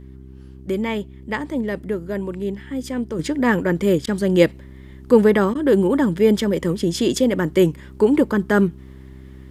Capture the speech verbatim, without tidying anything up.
Đến nay, đã thành lập được gần một nghìn hai trăm tổ chức đảng đoàn thể trong doanh nghiệp. Cùng với đó, đội ngũ đảng viên trong hệ thống chính trị trên địa bàn tỉnh cũng được quan tâm.